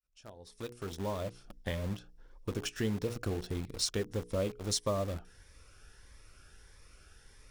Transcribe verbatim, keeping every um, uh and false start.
Charles fled for his life and, with extreme difficulty, escaped the fate of his father.